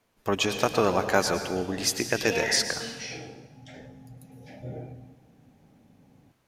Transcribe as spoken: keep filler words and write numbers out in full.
Progettato dalla casa automobilistica tedesca.